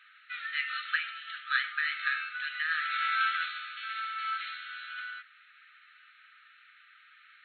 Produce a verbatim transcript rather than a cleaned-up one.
แต่ก็ไปจุดหมายปลายทางจนได้